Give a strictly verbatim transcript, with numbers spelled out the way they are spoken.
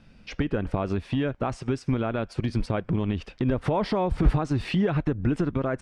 später in Phase vier. Das wissen wir leider zu diesem Zeitpunkt noch nicht. In der Vorschau für Phase vier hatte Blizzard bereits